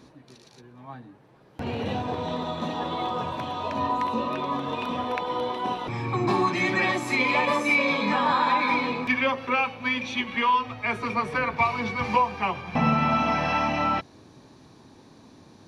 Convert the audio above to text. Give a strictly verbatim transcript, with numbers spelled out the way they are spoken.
Соревнования. Будет Россия сильной. Четырехкратный чемпион СССР по лыжным гонкам.